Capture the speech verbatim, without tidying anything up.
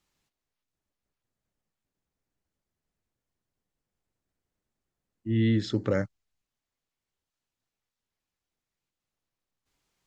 Isso, para.